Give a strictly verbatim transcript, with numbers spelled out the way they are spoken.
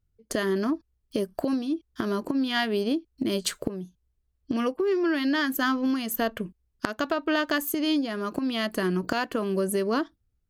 ttaano, ekkumi, amakumi abiri n'ekikumi. Mu lukumi mu lwenda nsanvu mu esatu akapapula ka siringi amakumi ataano kaatongozebwa